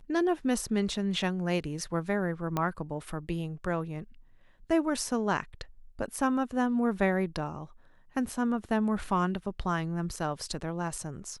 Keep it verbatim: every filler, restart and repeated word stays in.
None of Miss Minchin's young ladies were very remarkable for being brilliant. They were select, but some of them were very dull, and some of them were fond of applying themselves to their lessons.